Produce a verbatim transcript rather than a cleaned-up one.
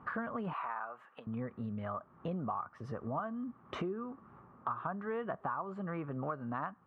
currently have in your email inbox? Is it one, two, a hundred, a thousand, or even more than that?